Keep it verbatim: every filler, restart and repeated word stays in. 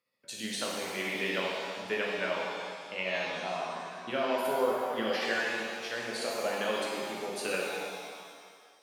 to do something maybe they don't they don't know. And um, you know, I'm all for you know sharing sharing the stuff that I know to get people to